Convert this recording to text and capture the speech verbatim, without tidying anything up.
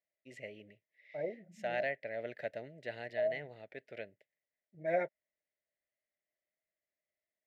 चीज़ है ही नहीं। भाई मैं सारा ट्रैवल खत्म, जहाँ जाना है वहाँ पे तुरंत। मैं